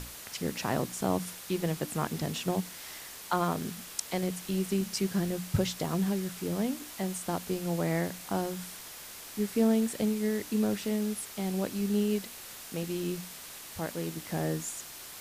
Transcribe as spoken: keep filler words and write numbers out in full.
to your child self, even if it's not intentional. Um, and it's easy to kind of push down how you're feeling and stop being aware of your feelings and your emotions and what you need, maybe partly because